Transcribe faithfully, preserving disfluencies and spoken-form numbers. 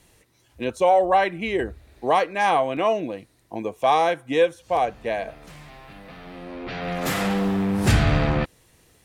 And it's all right here, right now, and only on the Five Gifts Podcast.